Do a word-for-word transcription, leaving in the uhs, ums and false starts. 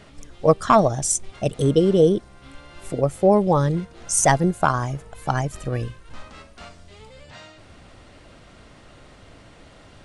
or call us at eight eight eight, four four one, seven five five three.